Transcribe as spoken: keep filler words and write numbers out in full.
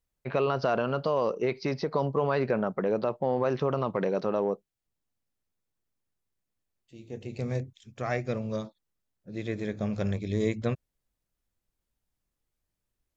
निकलना चाह रहे हो ना, तो एक चीज से कॉम्प्रोमाइज करना पड़ेगा, तो आपको मोबाइल छोड़ना पड़ेगा थोड़ा बहुत। ठीक है ठीक है, मैं ट्राई करूंगा धीरे धीरे कम करने के लिए एकदम।